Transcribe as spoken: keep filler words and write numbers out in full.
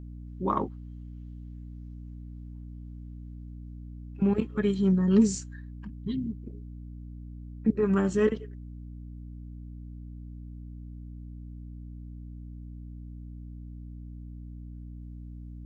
Wow, muy originales. Demasiado originales.